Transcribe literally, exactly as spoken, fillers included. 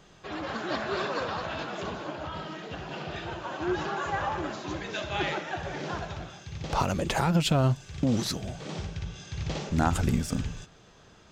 Parlamentarischer Uso. Nachlese.